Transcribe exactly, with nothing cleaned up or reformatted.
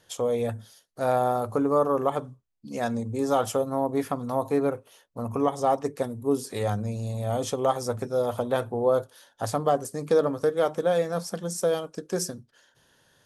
شوية. آه كل مرة الواحد يعني بيزعل شوية إن هو بيفهم إن هو كبر، وإن كل لحظة عدت كانت جزء. يعني عيش اللحظة كده، خليها جواك، عشان بعد سنين كده لما ترجع تلاقي نفسك لسه يعني بتبتسم.